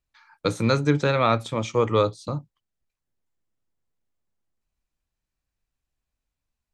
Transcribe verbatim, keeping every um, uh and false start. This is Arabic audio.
بس الناس دي بتهيألي ما عادش مشهورة دلوقتي، صح؟